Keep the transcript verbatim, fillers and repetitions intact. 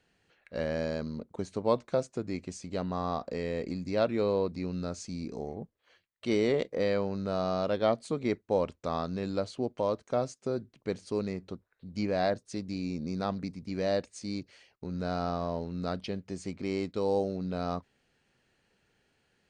Ehm, questo podcast di- che si chiama eh, Il diario di un C E O, che è un eh, ragazzo che porta nel suo podcast persone to- diverse, di- in ambiti diversi, un, eh, un agente segreto, un